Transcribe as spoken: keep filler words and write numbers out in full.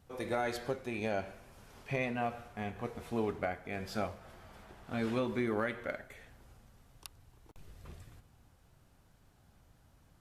The guys put the uh, pan up and put the fluid back in, so I will be right back.